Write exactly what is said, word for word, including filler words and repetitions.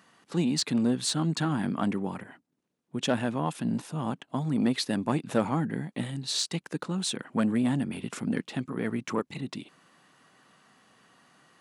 Fleas can live some time underwater, which I have often thought only makes them bite the harder and stick the closer when reanimated from their temporary torpidity.